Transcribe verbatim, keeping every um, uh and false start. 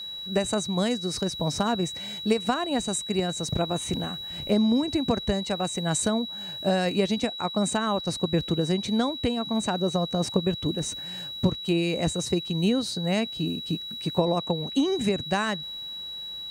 dessas mães, dos responsáveis, levarem essas crianças para vacinar. É muito importante a vacinação uh, e a gente alcançar altas coberturas. A gente não tem alcançado as altas coberturas, porque essas fake news, né, que, que, que colocam inverdade,